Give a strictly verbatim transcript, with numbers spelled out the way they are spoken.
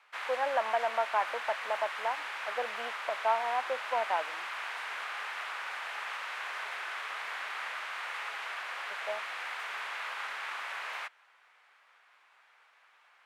इसको ना लंबा लंबा काटो, पतला पतला। अगर बीज पका है तो उसको हटा दो। ठीक है।